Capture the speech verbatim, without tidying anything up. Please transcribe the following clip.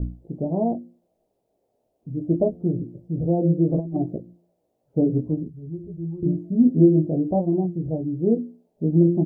et cetera, je ne sais pas ce que je, si je réalisais vraiment en fait. Je, je, je mettais des mots dessus, mais je ne savais pas vraiment si je réalisais, et je me sens